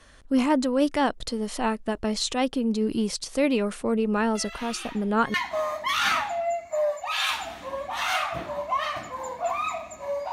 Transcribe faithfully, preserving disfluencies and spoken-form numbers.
We had to wake up to the fact that by striking due east thirty or forty miles across that monotonous